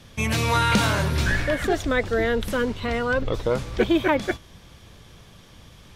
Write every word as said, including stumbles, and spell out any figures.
This is my grandson, Caleb. Okay. He had